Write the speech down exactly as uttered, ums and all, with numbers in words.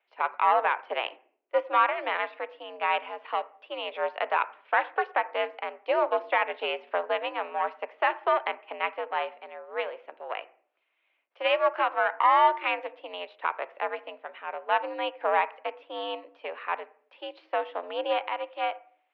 talk all about today. This Modern Manners for Teen guide has helped teenagers adopt fresh perspectives and doable strategies for living a more successful and connected life in a really simple way. Today we'll cover all kinds of teenage topics, everything from how to lovingly correct a teen to how to teach social media etiquette,